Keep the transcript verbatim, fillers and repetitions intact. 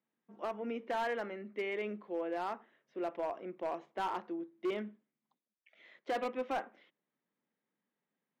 a vomitare lamentele in coda sulla po- in posta a tutti. Cioè proprio fa...